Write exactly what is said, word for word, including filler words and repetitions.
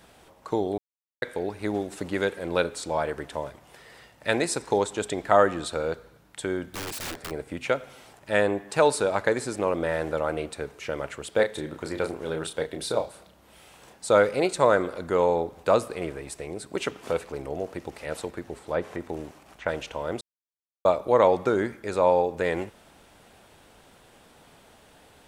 cool, respectful, he will forgive it and let it slide every time. And this, of course, just encourages her to do something in the future and tells her, okay, this is not a man that I need to show much respect to because he doesn't really respect himself. So anytime a girl does any of these things, which are perfectly normal, people cancel, people flake, people change times, but what I'll do is I'll then